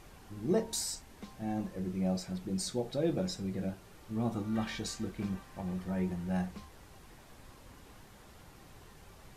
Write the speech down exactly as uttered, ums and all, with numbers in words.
lips, and everything else has been swapped over, so we get a rather luscious looking Ronald Reagan there.